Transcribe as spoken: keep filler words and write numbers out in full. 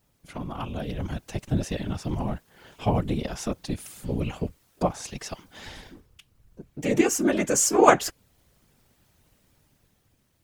från alla i de här tecknade serierna som har, har det. Så att vi får väl hoppas liksom. Det är det som är lite svårt.